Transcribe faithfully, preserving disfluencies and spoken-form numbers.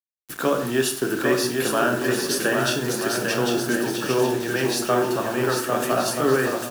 You've gotten used to the basic commands and extensions to control Google Chrome. You may start to hunger for a faster way.